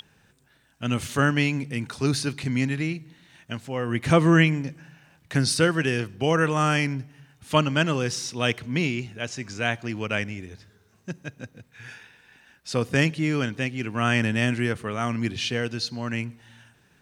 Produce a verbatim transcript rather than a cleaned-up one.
an affirming, inclusive community, and for a recovering conservative, borderline fundamentalists like me, that's exactly what I needed. So thank you, and thank you to Ryan and Andrea for allowing me to share this morning.